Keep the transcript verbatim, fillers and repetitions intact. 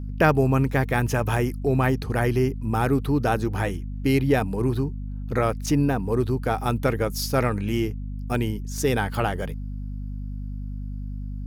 कट्टा बोमनका कान्छा भाइ ओमाइथुराईले मारुथू दाजुभाइ पेरिया मुरुथू र चिन्ना मुरुथूका अन्तर्गत शरण लिए अनि सेना खडा गरे।